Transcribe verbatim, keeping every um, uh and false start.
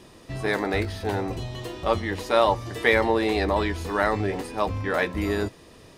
examination of yourself, your family, and all your surroundings help your ideas.